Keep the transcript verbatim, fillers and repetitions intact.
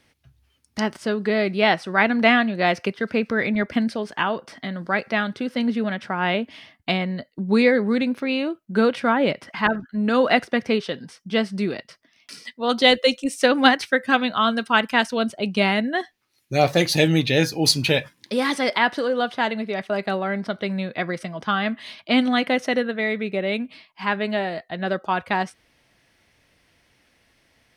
That's so good. Yes, write them down, you guys. Get your paper and your pencils out and write down two things you want to try. And we're rooting for you. Go try it. Have no expectations. Just do it. Well, Jed, thank you so much for coming on the podcast once again. No, thanks for having me, Jazz. Awesome chat. Yes, I absolutely love chatting with you. I feel like I learn something new every single time. And like I said at the very beginning, having a another podcast